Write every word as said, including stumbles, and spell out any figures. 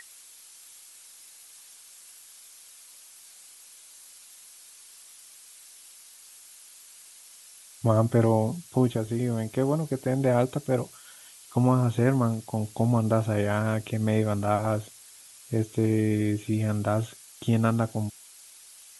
Man, pero, pucha, sí, man, qué bueno que estén de alta, pero ¿cómo vas a hacer, man? ¿Con cómo andas allá? ¿Qué medio andas? Este, si andas, ¿quién anda con?